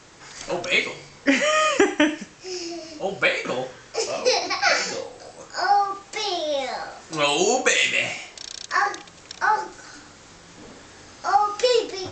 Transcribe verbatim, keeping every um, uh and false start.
Oh, bagel. Oh, bagel. Oh, bagel. Oh, bagel. Oh, baby. Oh, oh, oh, baby.